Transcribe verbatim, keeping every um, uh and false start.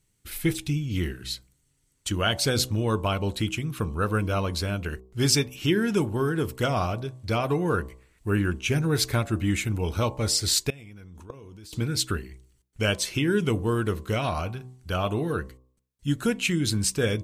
fifty years. To access more Bible teaching from Reverend Alexander, visit hear the word of god dot org, where your generous contribution will help us sustain and grow this ministry. That's hear the word of god dot org. You could choose instead